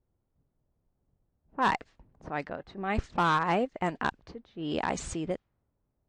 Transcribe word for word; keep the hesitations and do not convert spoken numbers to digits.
five. So I go to my five and up to G. I see that